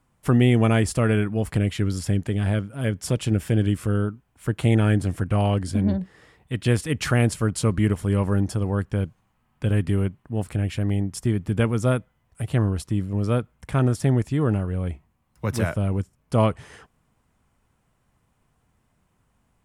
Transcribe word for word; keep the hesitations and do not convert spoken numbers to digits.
for me, when I started at Wolf Connection, it was the same thing. I have I had such an affinity for, for canines and for dogs, and mm-hmm. it just it transferred so beautifully over into the work that, that I do at Wolf Connection. I mean, Steve, did that was that I can't remember, Steve. Was that kind of the same with you or not really? What's with, that? Uh, with dog.